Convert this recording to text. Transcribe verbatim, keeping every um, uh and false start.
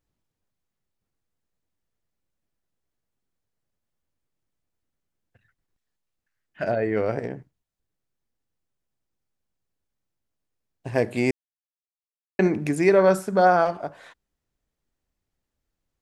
ايوه ايوه. اكيد. جزيرة بس بقى.